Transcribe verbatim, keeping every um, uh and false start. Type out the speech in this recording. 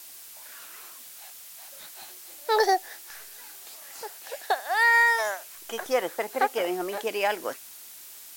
¿Qué quiere? Espera, espera, que Benjamín quiere algo.